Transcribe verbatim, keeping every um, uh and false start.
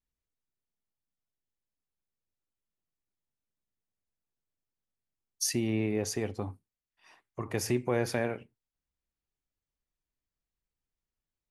Sí, es cierto. Porque sí puede ser.